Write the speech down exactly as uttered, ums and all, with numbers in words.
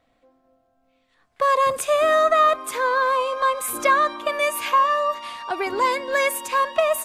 But until that time, I'm stuck in this hell, a relentless tempest